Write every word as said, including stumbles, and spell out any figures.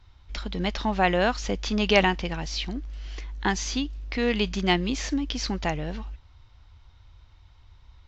de mettre en valeur cette inégale intégration, ainsi que les dynamismes qui sont à l'œuvre.